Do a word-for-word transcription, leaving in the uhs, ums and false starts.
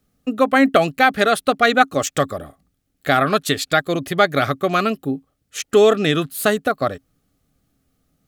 ଙ୍କ ପାଇଁ ଟଙ୍କା ଫେରସ୍ତ ପାଇବା କଷ୍ଟକର, କାରଣ ଚେଷ୍ଟା କରୁଥିବା ଗ୍ରାହକମାନଙ୍କୁ ଷ୍ଟୋର ନିରୁତ୍ସାହିତ କରେ।